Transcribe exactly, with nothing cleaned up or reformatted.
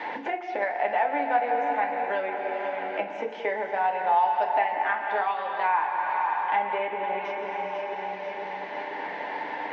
picture, and everybody was kind of really insecure about it all. But then after all of that ended, when we